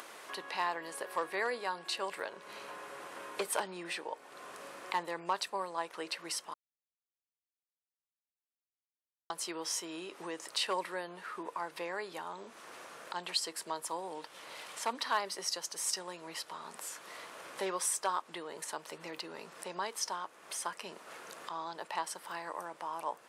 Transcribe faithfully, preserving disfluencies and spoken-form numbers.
pattern is that for very young children, it's unusual, and they're much more likely to respond. You will see with children who are very young, under six months old, sometimes it's just a stilling response. They will stop doing something they're doing. They might stop sucking on a pacifier or a bottle.